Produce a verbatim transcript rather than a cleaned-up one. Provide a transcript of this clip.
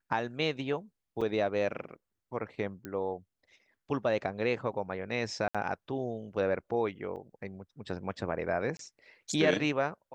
Al medio puede haber, por ejemplo, pulpa de cangrejo con mayonesa, atún, puede haber pollo, hay mu- muchas, muchas variedades. Y Sí. arriba,